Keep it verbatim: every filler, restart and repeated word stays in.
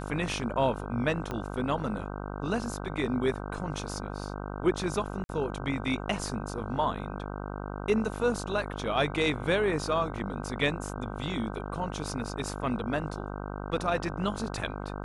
definition of mental phenomena, let us begin with consciousness, which is often thought to be the essence of mind. In the first lecture, I gave various arguments against the view that consciousness is fundamental, but I did not attempt